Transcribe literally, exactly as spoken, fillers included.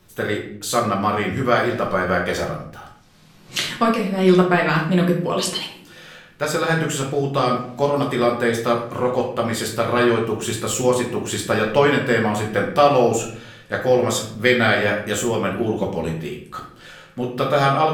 Ministeri Sanna Marin, hyvää iltapäivää Kesärantaan. Oikein hyvää iltapäivää minunkin puolestani. Tässä lähetyksessä puhutaan koronatilanteista, rokottamisesta, rajoituksista, suosituksista ja toinen teema on sitten talous ja kolmas Venäjä ja Suomen ulkopolitiikka. Mutta tähän